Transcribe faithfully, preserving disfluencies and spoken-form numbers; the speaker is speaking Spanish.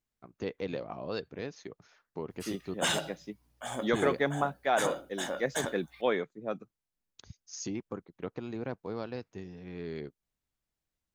bastante elevado de precio, porque si Sí, tú fíjate que sí. Yo creo que es más caro el queso que el pollo, fíjate. sí, porque creo que la libra de pollo vale de